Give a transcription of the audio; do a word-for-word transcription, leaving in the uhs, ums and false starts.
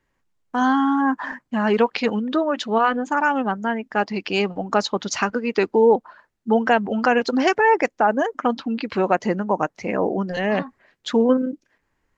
아, 야, 이렇게 운동을 좋아하는 사람을 만나니까 되게 뭔가 저도 자극이 되고 뭔가, 뭔가를 좀 해봐야겠다는 그런 동기부여가 되는 것 같아요. 오늘 좋은